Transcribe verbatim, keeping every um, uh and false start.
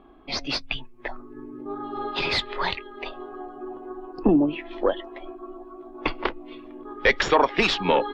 es distinto. Eres fuerte. Muy fuerte. Exorcismo.